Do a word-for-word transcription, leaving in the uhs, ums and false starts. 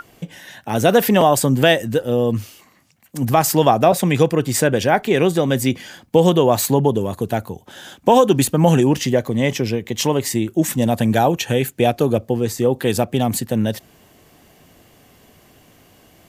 A zadefinoval som dve, d, uh, dva slova. Dal som ich oproti sebe, že aký je rozdiel medzi pohodou a slobodou ako takou. Pohodu by sme mohli určiť ako niečo, že keď človek si ufne na ten gauč, hej, v piatok a povie si, OK, zapínam si ten net.